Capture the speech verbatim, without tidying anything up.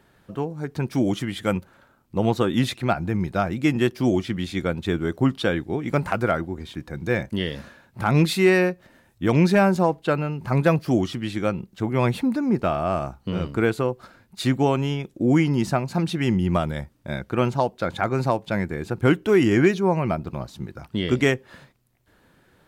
하여튼 주 오십이 시간 넘어서 일시키면 안 됩니다. 이게 이제 주 오십이 시간 제도의 골자이고 이건 다들 알고 계실 텐데 예. 당시에 영세한 사업자는 당장 주 오십이 시간 적용하기 힘듭니다. 음. 그래서 직원이 오 인 이상 삼십 인 미만의 그런 사업장, 작은 사업장에 대해서 별도의 예외 조항을 만들어 놨습니다. 예. 그게